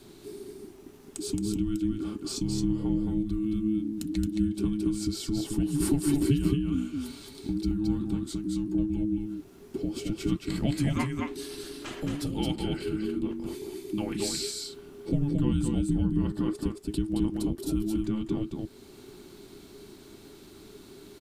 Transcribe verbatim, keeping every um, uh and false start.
So where do I do that? So how, how do it? Good, you telling us this is for you. We'll do right dancing, no problem. Posture check. I'll do that. Oh, okay. Nice. Hold on guys, I'll be right back. I have to give one up top to my dad.